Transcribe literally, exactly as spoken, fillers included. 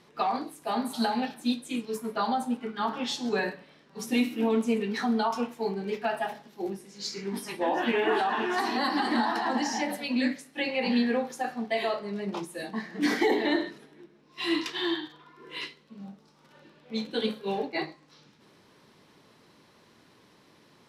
ganz, ganz langer Zeit sein, wo es noch damals mit den Nagelschuhen aufs Trüffelhorn sind und ich habe einen Nagel gefunden und ich gehe jetzt einfach davon aus, es ist der Lucy Walker oder Nagel. Und das ist jetzt mein Glücksbringer in meinem Rucksack und der geht nicht mehr raus. Ja. Weitere Fragen?